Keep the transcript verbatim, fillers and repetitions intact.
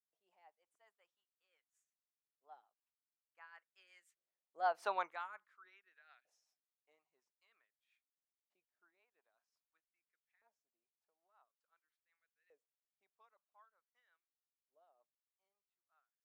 he has. It says that he is love. God is love. So when God created us in his image, he created us with the capacity to love, to understand what that is. He put a part of him, love, into us.